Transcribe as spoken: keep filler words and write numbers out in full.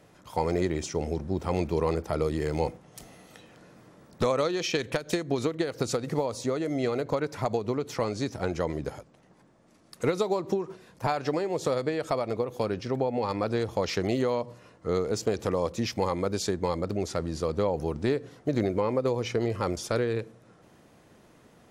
خامنه‌ای رئیس جمهور بود، همون دوران طلایی امام. دارای شرکت بزرگ اقتصادی که با آسیای میانه کار تبادل و ترانزیت انجام می‌دهد. رضا گلپور ترجمه مصاحبه خبرنگار خارجی رو با محمد هاشمی یا اسم اطلاعاتیش محمد سید محمد موسوی زاده آورده. میدونید محمد هاشمی همسر